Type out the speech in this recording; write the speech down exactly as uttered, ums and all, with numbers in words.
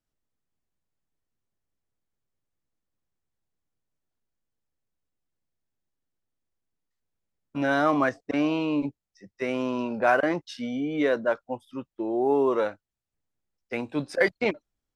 Não, mas tem, tem garantia da construtora, tem tudo certinho.